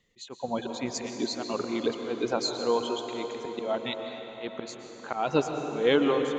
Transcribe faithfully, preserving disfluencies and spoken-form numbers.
Visto como esos incendios tan horribles, pues desastrosos que, que se llevan eh, eh, pues casas y pueblos,